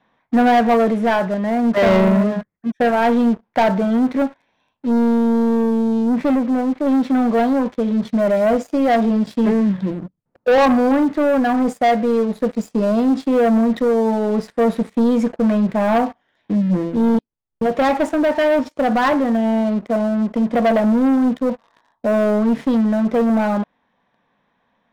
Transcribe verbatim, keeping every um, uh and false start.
não é valorizada, né? Então, é. a enfermagem tá dentro e, infelizmente, a gente não ganha o que a gente merece, a gente uhum. doa muito, não recebe o suficiente, é muito esforço físico, mental, uhum. e até a questão da carga de trabalho, né? Então, tem que trabalhar muito, ou, enfim, não tem uma